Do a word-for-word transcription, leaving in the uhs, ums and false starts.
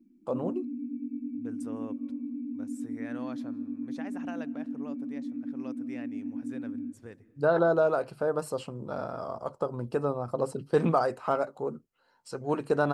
قانوني. بالظبط. بس يعني هو عشان مش عايز احرق لك بقى اخر لقطه دي، عشان اخر لقطه دي يعني محزنه بالنسبه لي. لا لا لا لا، كفاية بس عشان آه، أكتر من كده أنا خلاص الفيلم هيتحرق كله. سيبهولي كده،